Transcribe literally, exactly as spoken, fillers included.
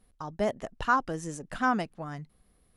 I'll bet that Papa's is a comic one.